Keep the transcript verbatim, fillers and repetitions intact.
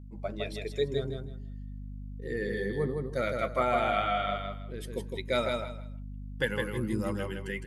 compañías que tengan. Eh, bueno, bueno, cada etapa es complicada, pero indudablemente hay